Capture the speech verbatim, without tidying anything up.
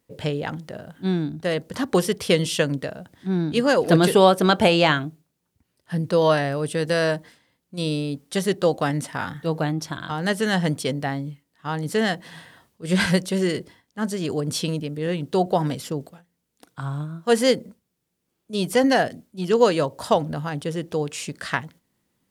培养的，嗯，对，它不是天生的，嗯，因为我怎么说怎么培养很多哎、欸，我觉得你就是多观察，多观察，好，那真的很简单。好，你真的，我觉得就是让自己文青一点，比如说你多逛美术馆啊，或是你真的，你如果有空的话，你就是多去看。